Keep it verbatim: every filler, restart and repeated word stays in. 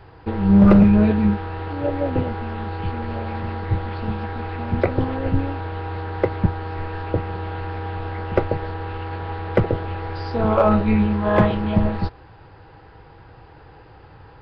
So I'll give you my nails.